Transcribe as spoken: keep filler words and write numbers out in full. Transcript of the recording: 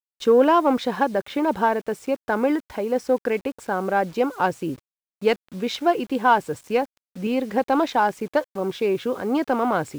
चोलावंशः दक्षिणभारतस्य तमिळ् थैलसोक्रेटिक् साम्राज्यम् आसीत्, यत् विश्व इतिहासस्य दीर्घतमशासित वंशेषु अन्यतमम् आसीत्।